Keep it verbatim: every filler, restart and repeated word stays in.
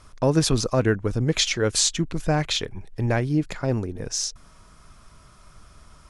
All this was uttered with a mixture of stupefaction and naive kindliness.